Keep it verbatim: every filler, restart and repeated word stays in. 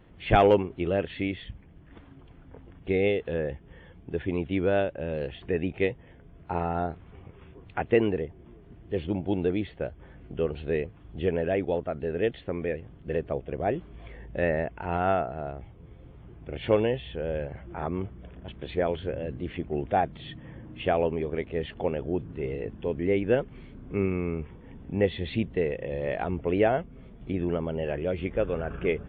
Shalom i l'Ersis, que eh, en definitiva eh, es dedica a atendre des d'un punt de vista doncs, de generar igualtat de drets, també dret al treball, eh, a, a persones eh, amb especials eh, dificultats. Shalom jo crec que és conegut de tot Lleida, mm, necessita eh, ampliar i d'una manera lògica, donat que